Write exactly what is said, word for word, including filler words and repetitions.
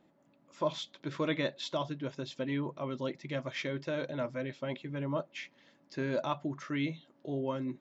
First, before I get started with this video, I would like to give a shout out and a very thank you very much to Apple Tree oh one